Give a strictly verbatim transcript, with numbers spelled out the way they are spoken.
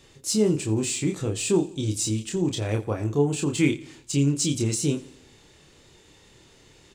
建筑许可数以及住宅完工数据，经季节性